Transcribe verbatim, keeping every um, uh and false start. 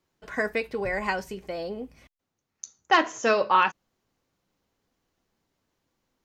perfect warehousey thing. That's so awesome.